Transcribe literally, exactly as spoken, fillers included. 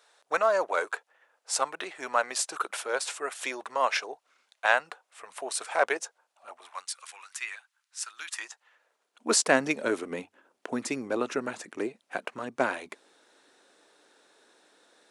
When I awoke, somebody whom I mistook at first for a field marshal, and, from force of habit, I was once a volunteer, saluted, was standing over me, pointing melodramatically at my bag.